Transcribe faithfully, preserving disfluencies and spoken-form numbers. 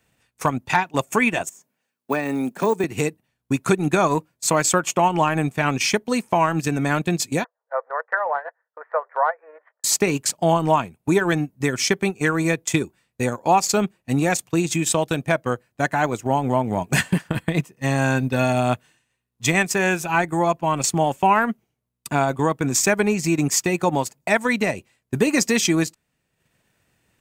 From Pat LaFridas, when COVID hit, we couldn't go, so I searched online and found Shipley Farms in the mountains yeah, of North Carolina, who sell dry-aged steaks online. We are in their shipping area, too. They are awesome, and yes, please use salt and pepper. That guy was wrong, wrong, wrong. Right? And uh, Jan says, I grew up on a small farm, uh, grew up in the seventies, eating steak almost every day. The biggest issue is